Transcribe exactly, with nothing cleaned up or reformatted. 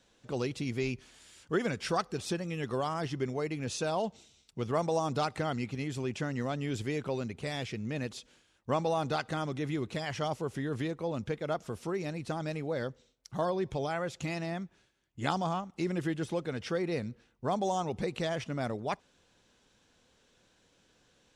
A T V, or even a truck that's sitting in your garage you've been waiting to sell. With RumbleOn dot com, you can easily turn your unused vehicle into cash in minutes. RumbleOn dot com will give you a cash offer for your vehicle and pick it up for free anytime, anywhere. Harley, Polaris, Can-Am, Yamaha, even if you're just looking to trade in, RumbleOn will pay cash no matter what.